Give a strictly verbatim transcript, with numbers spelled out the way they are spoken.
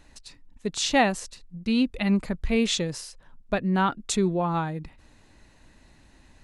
The chest deep and capacious, but not too wide.